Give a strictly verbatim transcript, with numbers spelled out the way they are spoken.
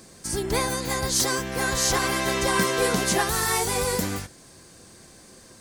We never had a shotgun shot in the dark, you were driving.